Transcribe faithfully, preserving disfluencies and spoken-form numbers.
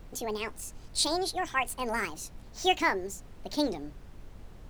to announce, change your hearts and lives. Here comes the kingdom.